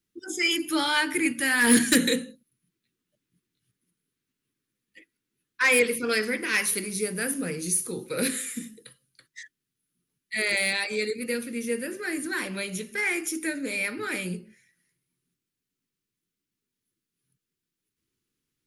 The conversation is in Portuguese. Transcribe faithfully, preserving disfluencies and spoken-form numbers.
Você é hipócrita. Aí ele falou: "É verdade, feliz dia das mães, desculpa". É, aí ele me deu feliz dia das mães. Uai, mãe de pet também é mãe.